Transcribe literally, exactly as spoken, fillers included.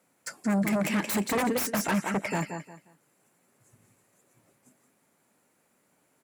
One can catch a glimpse of Africa.